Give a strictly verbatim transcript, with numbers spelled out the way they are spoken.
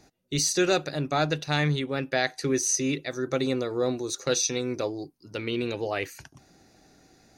He stood up, and by the time he went back to his seat, everybody in the room was questioning the the meaning of life.